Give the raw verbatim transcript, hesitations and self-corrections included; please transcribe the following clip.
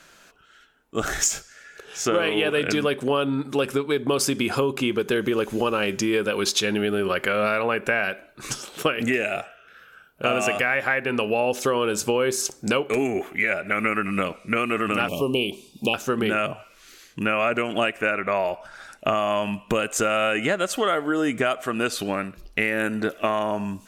So, right, yeah, they do like one, like the, it'd mostly be hokey, but there'd be like one idea that was genuinely like, oh, I don't like that. Like, yeah. Uh, there's a guy hiding in the wall throwing his voice. Nope. Oh, yeah. No, no, no, no, no. No, no, no, no. Not no. for me. Not for me. No. No, I don't like that at all. Um, but uh, yeah, that's what I really got from this one. And um,